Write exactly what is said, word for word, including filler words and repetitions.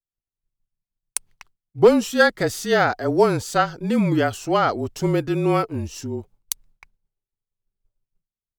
Bonsua kɛse a ɛwɔ nsa ne mmuaso a wotumi de noa nsuo.